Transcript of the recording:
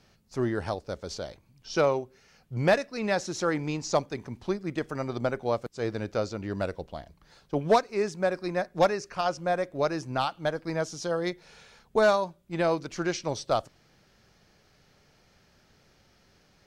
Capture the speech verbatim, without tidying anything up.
through your health F S A. So medically necessary means something completely different under the medical F S A than it does under your medical plan. So what is medically ne- what is cosmetic? What is not medically necessary? Well, you know, the traditional stuff.